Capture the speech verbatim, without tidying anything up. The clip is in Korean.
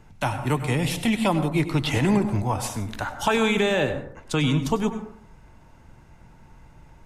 이렇게 슈틸리케 감독이 그 재능을 본 것 같습니다. 화요일에 저희 인터뷰